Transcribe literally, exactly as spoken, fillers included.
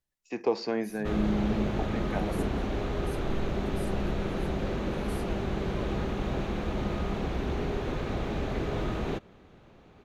situações aí complicadas.